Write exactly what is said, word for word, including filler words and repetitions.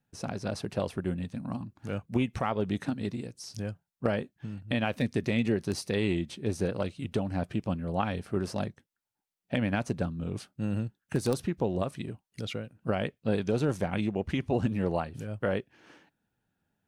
criticize us or tell us we're doing anything wrong. Yeah. We'd probably become idiots. Yeah. Right. Mm-hmm. And I think the danger at this stage is that like you don't have people in your life who are just like, hey man, that's a dumb move. Mm-hmm. Because those people love you. That's right. Right. Like, those are valuable people in your life. Yeah. Right.